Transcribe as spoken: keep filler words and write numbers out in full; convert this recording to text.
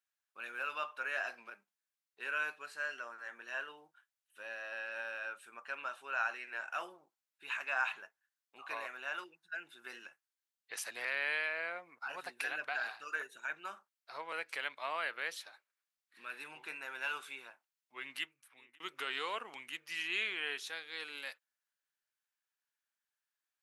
ونعملها له بقى بطريقة أجمد. إيه رأيك مثلا لو نعملها له في في مكان مقفول علينا، أو في حاجة أحلى ممكن اه نعملها له مثلا في فيلا. يا سلام، هو عارف ده الفيلا الكلام بتاعت بقى. طارق صاحبنا؟ هو ده الكلام، اه يا باشا. ما دي و- ممكن نعملها له فيها. ونجيب ونجيب الجيار ونجيب دي جي يشغل.